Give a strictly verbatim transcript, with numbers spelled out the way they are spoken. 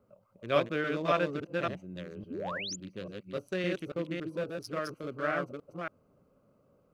You know, there's a lot of difference in there as well, because let's say it's a fifty percent starter for the Browns, but